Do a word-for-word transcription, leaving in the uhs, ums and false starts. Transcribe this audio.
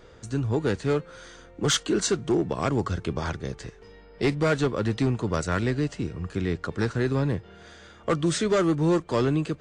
दिन हो गए थे और मुश्किल से दो बार वो घर के बाहर गए थे। एक बार जब अदिति उनको बाजार ले गई थी उनके लिए कपड़े खरीदवाने, और दूसरी बार विभोर कॉलोनी के